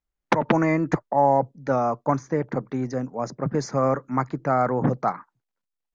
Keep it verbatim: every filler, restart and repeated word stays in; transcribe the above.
Proponent of the concept of design was Professor Makitaro Hotta.